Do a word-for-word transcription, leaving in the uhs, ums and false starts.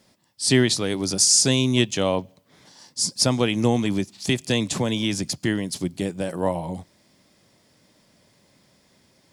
Seriously, it was a senior job. Somebody normally with fifteen, twenty years experience would get that role.